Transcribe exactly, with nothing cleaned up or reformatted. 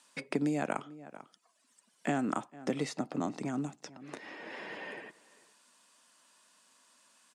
mycket mera än att lyssna på någonting annat.